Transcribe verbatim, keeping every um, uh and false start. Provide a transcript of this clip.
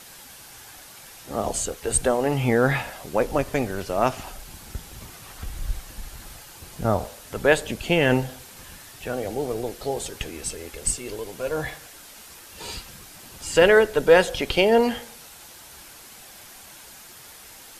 I'll set this down in here, wipe my fingers off. Now, the best you can, Johnny, I'll move it a little closer to you so you can see it a little better. Center it the best you can.